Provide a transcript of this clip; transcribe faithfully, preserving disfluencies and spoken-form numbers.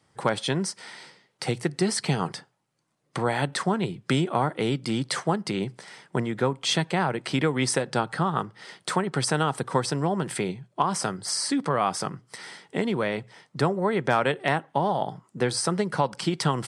questions, take the discount. Brad twenty, B R A D twenty, when you go check out at keto reset dot com, twenty percent off the course enrollment fee. Awesome. Super awesome. Anyway, don't worry about it at all. There's something called ketone